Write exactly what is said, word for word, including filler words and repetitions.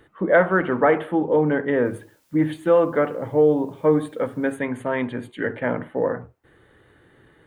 whoever the rightful owner is, we've still got a whole host of missing scientists to account for.